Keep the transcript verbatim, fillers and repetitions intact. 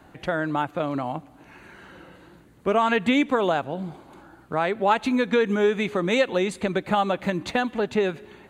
turn my phone off. But on a deeper level, right, watching a good movie, for me at least, can become a contemplative